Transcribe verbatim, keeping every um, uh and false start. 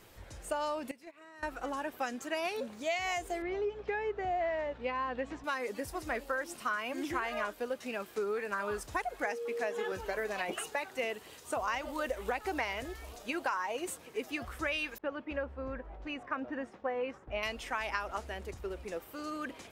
So, did you have a lot of fun today? Yes, I really enjoyed it. Yeah, this is my this was my first time trying out Filipino food, and I was quite impressed because it was better than I expected. So I would recommend you guys, if you crave Filipino food, please come to this place and try out authentic Filipino food.